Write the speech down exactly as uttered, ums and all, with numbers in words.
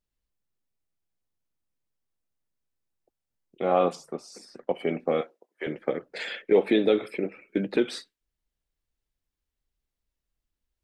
Ja, das, das auf jeden Fall. Auf jeden Fall. Ja, vielen Dank für, für die Tipps.